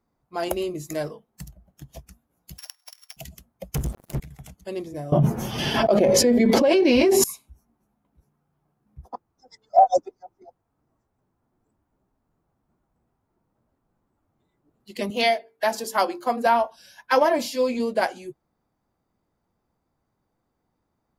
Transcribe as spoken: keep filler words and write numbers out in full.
My name is Nello. My name is Nello. Okay, so if you play this, you can hear that's just how it comes out. I want to show you that you